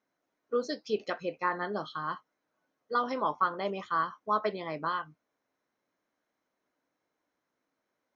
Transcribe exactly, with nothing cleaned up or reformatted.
รู้สึกผิดกับเหตุการณ์นั้นเหรอคะเล่าให้หมอฟังได้ไหมคะว่าเป็นยังไงบ้าง